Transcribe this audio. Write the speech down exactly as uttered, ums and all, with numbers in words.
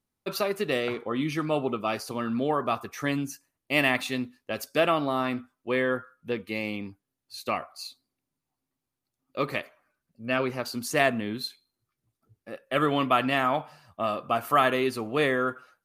website today or use your mobile device to learn more about the trends and action. That's BetOnline, where the game starts. Okay, now we have some sad news. Everyone by now, uh, by Friday, is aware